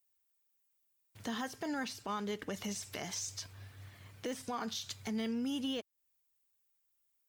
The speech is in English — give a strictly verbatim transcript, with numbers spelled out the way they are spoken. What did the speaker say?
The husband responded with his fist. This launched an immediate